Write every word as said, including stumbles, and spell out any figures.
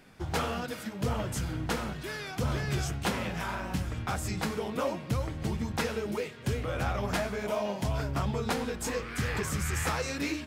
Run if you want to, run, run, cause you can't hide. I see you don't know who you dealing with, but I don't have it all. I'm a lunatic, cause see society